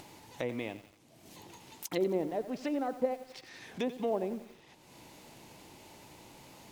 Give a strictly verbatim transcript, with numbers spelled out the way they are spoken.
Amen. Amen. As we see in our text this morning,